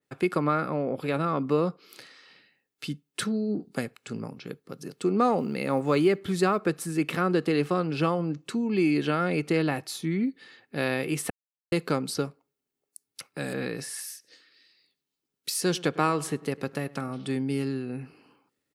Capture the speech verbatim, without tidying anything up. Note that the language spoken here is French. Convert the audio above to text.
comment on regardait en bas, puis tout, ben tout le monde, je vais pas dire tout le monde, mais on voyait plusieurs petits écrans de téléphone jaunes, tous les gens étaient là-dessus, euh, et ça était comme ça. Euh, puis ça, je te parle, c'était peut-être en deux mille